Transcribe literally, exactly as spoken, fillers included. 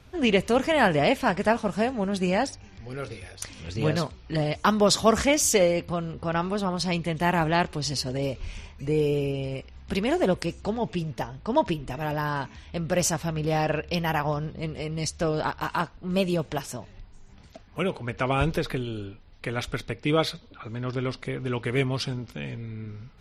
Director general de AEFA. ¿Qué tal, Jorge? Buenos días. Buenos días. Buenos días. Bueno, eh, ambos Jorges, eh, con, con ambos vamos a intentar hablar, pues eso, de, de primero de lo que, cómo pinta, cómo pinta para la empresa familiar en Aragón en, en esto a, a medio plazo. Bueno, comentaba antes que, el, que las perspectivas, al menos de los que de lo que vemos en, en,